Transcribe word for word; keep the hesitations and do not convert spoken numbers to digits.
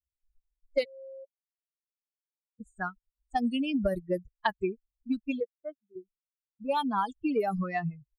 ਹਿੱਸਾ ਸੰਘਣੇ ਬਰਗਦ ਅਤੇ ਯੂਕੇਲਿਪਟਸ ਦੇ ਦਰੱਖਤਾਂ ਨਾਲ ਘਿਰਿਆ ਹੋਇਆ ਹੈ।